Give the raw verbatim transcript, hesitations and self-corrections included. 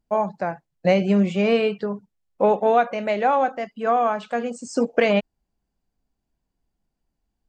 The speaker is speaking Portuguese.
comporta, né, de um jeito, ou, ou até melhor, ou até pior, acho que a gente se surpreende.